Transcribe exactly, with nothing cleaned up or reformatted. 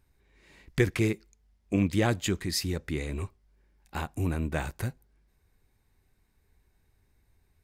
perché un viaggio che sia pieno ha un'andata